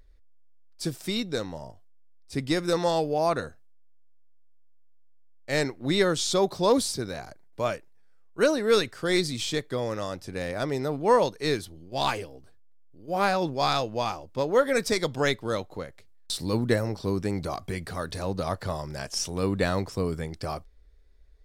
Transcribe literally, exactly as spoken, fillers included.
to feed them all, to give them all water. And we are so close to that. But really, really crazy shit going on today. I mean, the world is wild. Wild, wild, wild. But we're going to take a break real quick. slow down clothing dot big cartel dot com. That's slow down clothing dot com.